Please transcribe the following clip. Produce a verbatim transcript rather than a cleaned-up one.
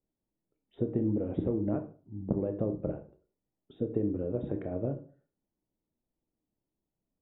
Setembre assaonat, bolet al prat; setembre de secada,